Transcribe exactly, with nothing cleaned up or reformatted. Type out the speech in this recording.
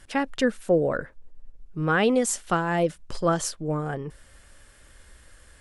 Chapter four. Minus five plus one.